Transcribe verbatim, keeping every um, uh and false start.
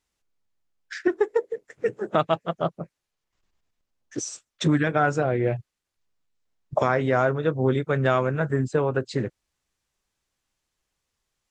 चूजा कहाँ से आ गया? भाई यार मुझे भोली पंजाबन ना दिल से बहुत अच्छी लगती